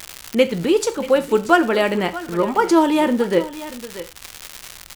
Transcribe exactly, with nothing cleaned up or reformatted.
நேத்து பீச்சுக்கு போய் ஃபுட்பால் விளையாடினேன். ரொம்ப ஜாலியா இருந்தது.